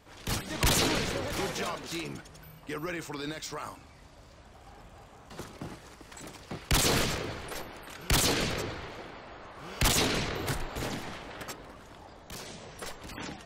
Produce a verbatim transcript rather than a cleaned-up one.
Good job, team. Get ready for the next round.